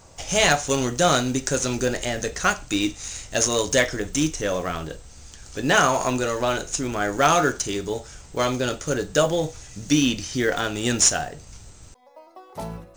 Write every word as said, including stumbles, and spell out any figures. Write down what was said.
half when we're done because I'm going to add the cock bead as a little decorative detail around it. But now I'm going to run it through my router table where I'm going to put a double bead here on the inside.